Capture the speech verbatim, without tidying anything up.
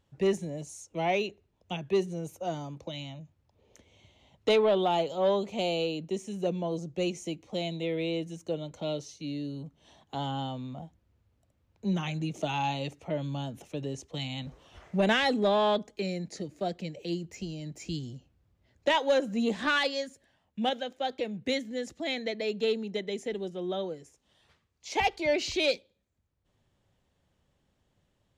business, right? My business um, plan. They were like, okay, this is the most basic plan there is. It's going to cost you um, ninety-five dollars per month for this plan. When I logged into fucking A T and T, that was the highest motherfucking business plan that they gave me, that they said it was the lowest. Check your shit.